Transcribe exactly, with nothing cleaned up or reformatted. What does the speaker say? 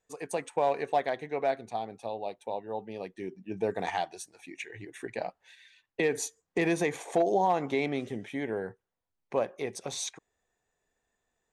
it's like twelve. If like I could go back in time and tell like twelve year old me, like, dude, they're gonna have this in the future, he would freak out. It's it is a full on gaming computer, but it's a screen